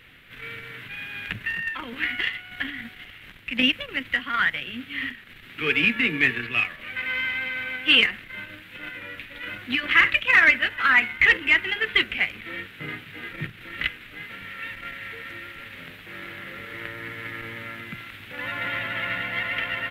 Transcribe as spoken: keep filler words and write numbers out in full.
Oh, uh, good evening, Mister Hardy. Good evening, Missus Laurel. Here. You'll have to carry them. I couldn't get them in the suitcase.